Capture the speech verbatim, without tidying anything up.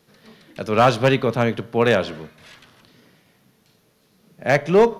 এত রাশভারী কথা আমি একটু পরে আসব। এক লোক